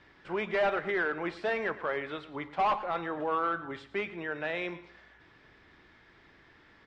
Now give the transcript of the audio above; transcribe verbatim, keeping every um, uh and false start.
As we gather here and we sing your praises, we talk on your word, we speak in your name,